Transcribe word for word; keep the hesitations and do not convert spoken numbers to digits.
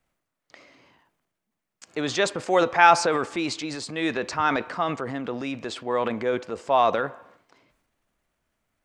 It was just before the Passover feast, Jesus knew the time had come for him to leave this world and go to the Father.